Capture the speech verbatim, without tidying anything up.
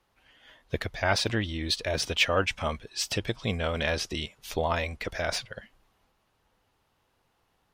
The capacitor used as the charge pump is typically known as the "flying capacitor".